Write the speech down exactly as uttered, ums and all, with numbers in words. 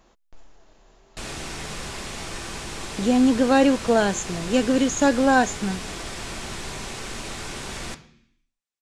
Я не говорю классно, я говорю согласна.